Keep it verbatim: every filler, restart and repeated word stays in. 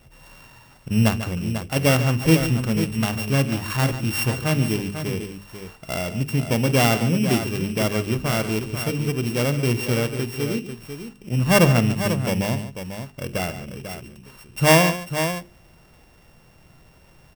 نکنید. اگر هم فکر میکنید مطلبی حرفی سخنی دارید که میتونید با ما درمون بگذارید در رادیو فردا اقتصاد اینجا با دیگران به اشتراک بگذارید، اونها رو هم میتونید با ما درمون بگذارید. تا